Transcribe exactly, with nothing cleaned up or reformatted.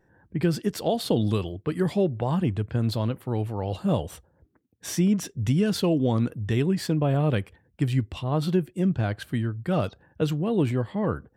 because it's also little, but your whole body depends on it for overall health. Seed's D S O one Daily Synbiotic gives you positive impacts for your gut as well as your heart.